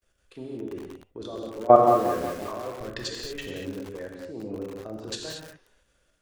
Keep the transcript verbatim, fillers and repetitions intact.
community was on the broad end of participation in the fair seemingly unsuspected.